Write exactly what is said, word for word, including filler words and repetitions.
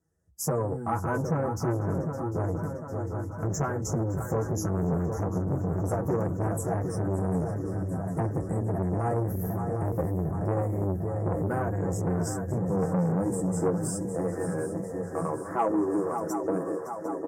So I, I'm trying to like I'm trying to focus on like helping people because I feel like that's actually at the end of your life, at the end of the day, what matters is people and relationships and um, how we live on this planet.